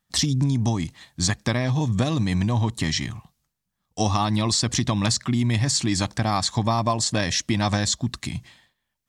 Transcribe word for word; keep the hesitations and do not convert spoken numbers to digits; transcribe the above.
Třídní boj, ze kterého velmi mnoho těžil. Oháněl se přitom lesklými hesly, za která schovával své špinavé skutky.